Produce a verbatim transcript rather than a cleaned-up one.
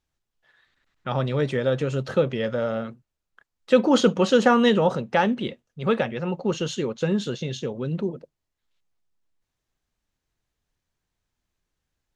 然后你会觉得就是特别的，这故事不是像那种很干瘪，你会感觉他们故事是有真实性，是有温度的。